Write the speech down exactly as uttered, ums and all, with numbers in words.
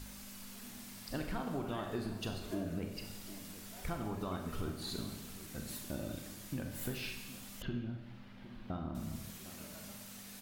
And a carnivore diet isn't just all meat. Carnivore diet includes um, it's, uh, you know, fish, tuna, um,